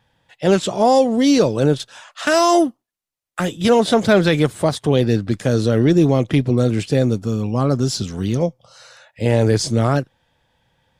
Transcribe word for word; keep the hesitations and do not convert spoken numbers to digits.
And it's all real. And it's how, I, you know, sometimes I get frustrated because I really want people to understand that the, a lot of this is real and it's not